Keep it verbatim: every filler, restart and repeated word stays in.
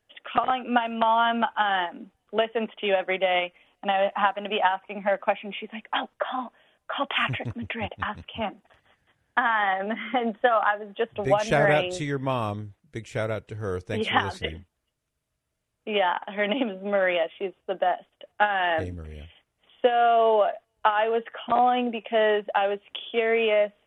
calling. My mom um, listens to you every day, and I happened to be asking her a question. She's like, oh, call call Patrick Madrid. Ask him. Um, and so I was just Big wondering. Big shout out to your mom. Big shout out to her. Thanks yeah, for listening. Yeah, her name is Maria. She's the best. Um, hey, Maria. So I was calling because I was curious